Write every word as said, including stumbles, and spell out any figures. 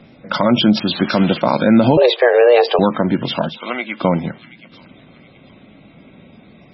conscience has become defiled. And the Holy Spirit really has to work on people's hearts. But let me keep going here.